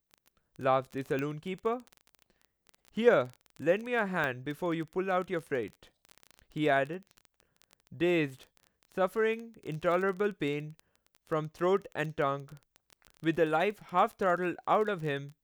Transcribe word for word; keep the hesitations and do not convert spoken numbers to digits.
laughed the saloon keeper. "Here, lend me a hand before you pull out your freight," he added, dazed, suffering intolerable pain from throat and tongue, with the life half throttled out of him